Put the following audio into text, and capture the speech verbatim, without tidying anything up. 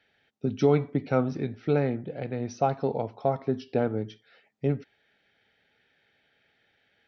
The joint becomes inflamed and a cycle of cartilage damage influences